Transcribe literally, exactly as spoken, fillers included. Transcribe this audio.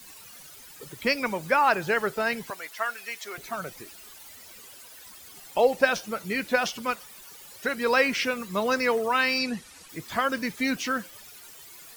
But the kingdom of God is everything from eternity to eternity. Old Testament, New Testament, tribulation, millennial reign, eternity future.